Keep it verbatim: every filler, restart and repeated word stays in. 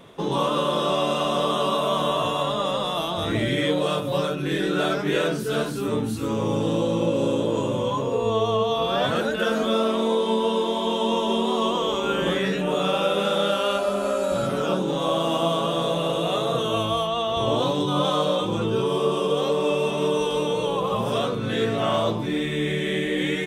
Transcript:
وفضل لم يمسسهم سوء واتبعوا رضوان الله والله ذو فضل عظيم.